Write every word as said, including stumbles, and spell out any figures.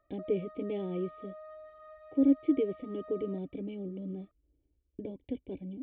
അദ്ദേഹത്തിൻ്റെ ആയുസ് കുറച്ച് ദിവസങ്ങൾ കൂടി മാത്രമേ ഉള്ളൂന്ന് ഡോക്ടർ പറഞ്ഞു.